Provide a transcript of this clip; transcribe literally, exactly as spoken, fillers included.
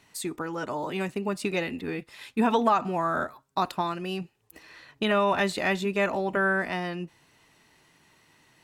super little. You know, I think once you get into it, you have a lot more autonomy, you know, as as you get older, and